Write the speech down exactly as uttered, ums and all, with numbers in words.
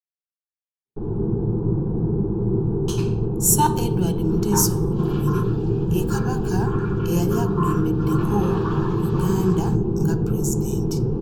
Sir Edward Muteesa owokubiri ye Kabaka eyali akulembeddeko Uganda nga pulezidenti.